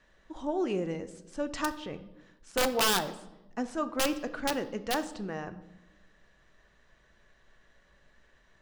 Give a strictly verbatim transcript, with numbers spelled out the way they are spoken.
Holy it is, so touching, so wise, and so great a credit it does to man.